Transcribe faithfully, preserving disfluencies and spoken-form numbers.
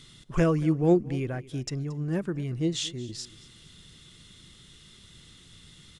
Well, you won't be, Rakit, and you'll never be in his shoes.